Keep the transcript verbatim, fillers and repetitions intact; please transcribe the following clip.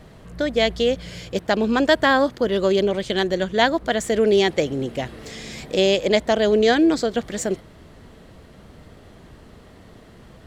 Ya que estamos mandatados por el Gobierno Regional de los Lagos para hacer unidad técnica. Eh, en esta reunión nosotros presentamos